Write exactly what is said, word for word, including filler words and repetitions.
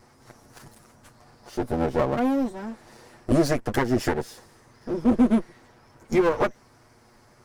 Что ты нажала? А я не знаю. Язык покажи еще раз. И вот